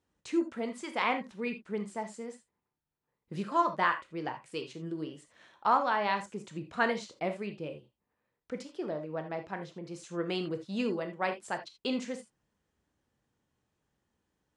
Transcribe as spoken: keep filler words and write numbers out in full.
Two princes and three princesses? If you call that relaxation, Louise, all I ask is to be punished every day, particularly when my punishment is to remain with you and write such interest...